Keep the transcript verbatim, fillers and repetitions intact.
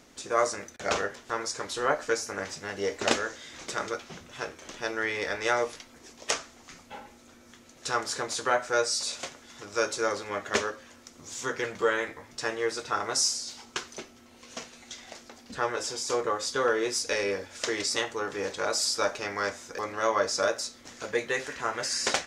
two thousand cover, Thomas Comes to Breakfast, the nineteen ninety-eight cover, Tom, Henry and the Elf, Thomas Comes to Breakfast, the two thousand one cover, frickin' brain, ten years of Thomas, Thomas Isidore Stories, a free sampler V H S that came with one railway set, A Big Day for Thomas,